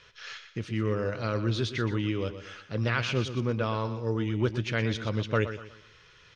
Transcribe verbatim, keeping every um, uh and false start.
If you were a resistor, were you a, a nationalist Kuomintang, or were you with the Chinese Communist Party?